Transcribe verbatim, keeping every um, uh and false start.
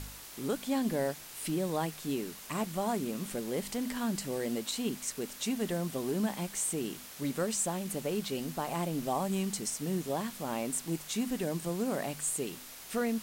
Look younger, feel like you. Add volume for lift and contour in the cheeks with Juvederm Voluma X C. Reverse signs of aging by adding volume to smooth laugh lines with Juvederm Volure X C. For